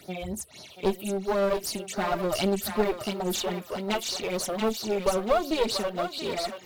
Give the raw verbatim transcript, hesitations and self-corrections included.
experience if you were to travel, and it's great promotion for next year. So hopefully there will be a show next year.